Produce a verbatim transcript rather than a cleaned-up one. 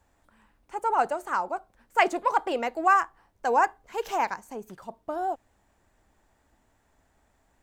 ถ้าเจ้าบ่าวเจ้าสาวก็ใส่ชุดปกติไหมกูว่าแต่ว่าให้แขกอะใส่สีคอปเปอร์